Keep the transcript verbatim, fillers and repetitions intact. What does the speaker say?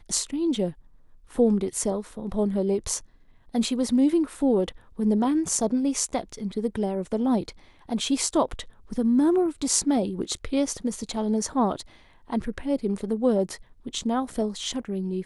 A stranger formed itself upon her lips, and she was moving forward when the man suddenly stepped into the glare of the light, and she stopped with a murmur of dismay which pierced Mister Challoner's heart and prepared him for the words which now fell shudderingly